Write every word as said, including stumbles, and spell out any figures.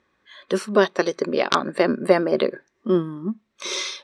Du får berätta lite mer, Ann. Vem, vem är du? Mm.